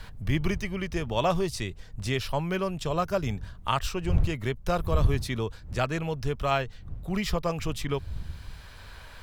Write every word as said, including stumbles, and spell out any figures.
বিবৃতিগুলিতে বলা হয়েছে যে, সম্মেলন চলাকালীন আটশো জনকে গ্রেপ্তার করা হয়েছিল, যাদের মধ্যে প্রায় কুড়ি শতাংশ ছিল